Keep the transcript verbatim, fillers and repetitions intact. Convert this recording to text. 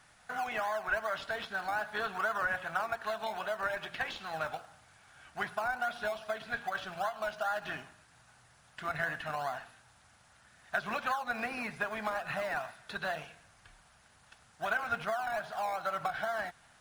Wherever we are, whatever our station in life is, whatever our economic level, whatever our educational level, we find ourselves facing the question, what must I do to inherit eternal life? As we look at all the needs that we might have today, whatever the drives are that are behind